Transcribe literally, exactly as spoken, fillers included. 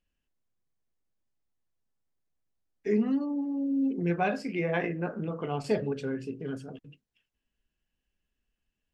Mm, me parece que hay- no, no conoces mucho del sistema solar.